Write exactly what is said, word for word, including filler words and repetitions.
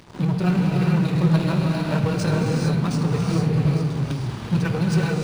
y mostrando una informalidad para poder ser más competitivos. Nuestra ponencia